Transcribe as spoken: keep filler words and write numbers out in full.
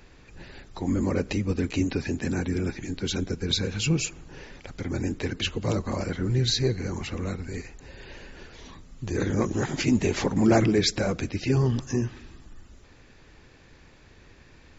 conmemorativo del quinto centenario del nacimiento de Santa Teresa de Jesús. La permanente del episcopado acaba de reunirse, que vamos a hablar de, de en fin, de formularle esta petición, ¿eh?